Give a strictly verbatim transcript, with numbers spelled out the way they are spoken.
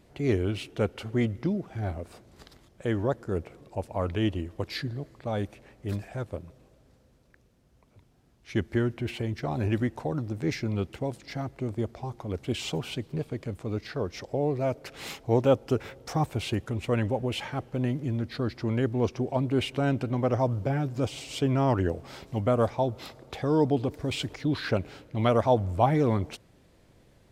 is that we do have a record of Our Lady, what she looked like in heaven. She appeared to Saint John, and he recorded the vision in the twelfth chapter of the Apocalypse. It's so significant for the church, all that, all that uh, prophecy concerning what was happening in the church to enable us to understand that no matter how bad the scenario, no matter how terrible the persecution, no matter how violent